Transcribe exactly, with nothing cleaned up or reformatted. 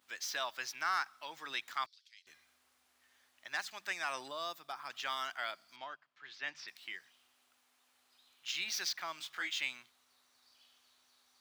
itself is not overly complicated. And that's one thing that I love about how John, uh, Mark presents it here. Jesus comes preaching